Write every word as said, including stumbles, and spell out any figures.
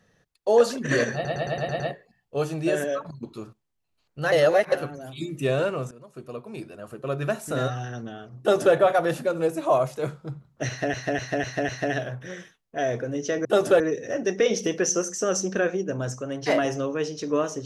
Hoje em dia, né? Hoje em dia, você tá É, adulto. Na época, com não, vinte anos, eu não fui pela comida, né? Eu fui pela diversão. não, não, Tanto é que eu não. acabei ficando nesse hostel. É, quando a gente é, Tanto é. é, depende, tem pessoas que são assim pra vida, mas quando a gente é É, mais novo, a gente gosta